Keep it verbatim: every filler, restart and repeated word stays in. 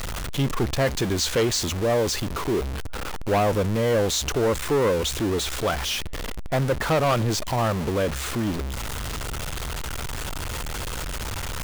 He protected his face as well as he could, while the nails tore furrows through his flesh, and the cut on his arm bled freely.